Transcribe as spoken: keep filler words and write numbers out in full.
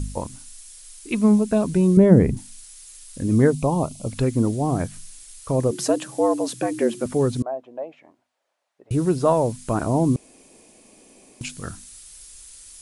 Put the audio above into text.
on, even without being married, and the mere thought of taking a wife called up such horrible specters before his imagination that he resolved by all means to her.